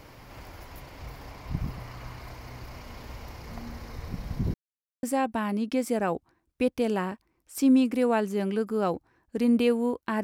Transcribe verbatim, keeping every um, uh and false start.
रोजा बानि गेजेराव, पेटेला सिमी ग्रेवालजों लोगोआव रेन्डेवू आरो